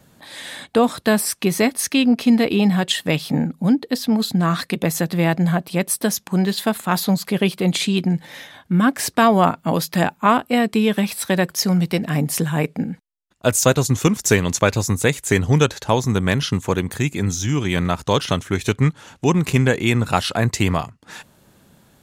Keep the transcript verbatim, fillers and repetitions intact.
Doch das Gesetz gegen Kinderehen hat Schwächen und es muss nachgebessert werden, hat jetzt das Bundesverfassungsgericht entschieden. Max Bauer aus der A R D-Rechtsredaktion mit den Einzelheiten. Als zweitausendfünfzehn und zweitausendsechzehn Hunderttausende Menschen vor dem Krieg in Syrien nach Deutschland flüchteten, wurden Kinderehen rasch ein Thema.